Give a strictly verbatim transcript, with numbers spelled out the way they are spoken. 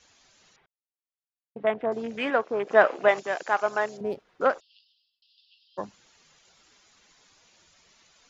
eventually relocated when the government made roads